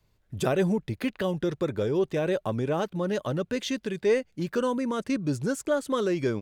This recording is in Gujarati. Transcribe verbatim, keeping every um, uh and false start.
જ્યારે હું ટિકિટ કાઉન્ટર પર ગયો ત્યારે અમીરાત મને અનપેક્ષિત રીતે ઇકોનોમીમાંથી બિઝનેસ ક્લાસમાં લઈ ગયું.